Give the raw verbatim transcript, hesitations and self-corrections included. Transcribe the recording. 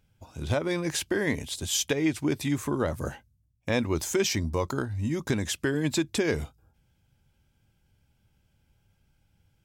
is having an experience that stays with you forever. And with Fishing Booker, you can experience it too.